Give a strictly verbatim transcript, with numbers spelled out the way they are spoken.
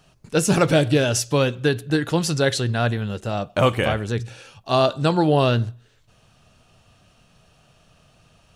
That's not a bad guess, but the, the Clemson's actually not even in the top okay. five or six. Uh, number one,